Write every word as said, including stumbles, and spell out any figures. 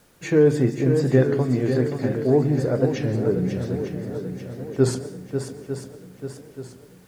Shows his incidental music and all his other chamber music. This, this, this, this, this.